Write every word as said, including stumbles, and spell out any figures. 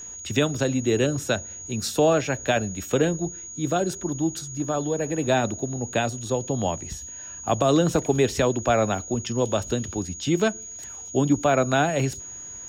Tivemos a liderança em soja, carne de frango e vários produtos de valor agregado, como no caso dos automóveis. A balança comercial do Paraná continua bastante positiva, onde o Paraná é responsável